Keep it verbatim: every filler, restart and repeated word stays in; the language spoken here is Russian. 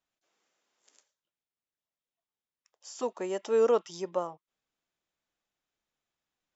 сука я твой рот ебал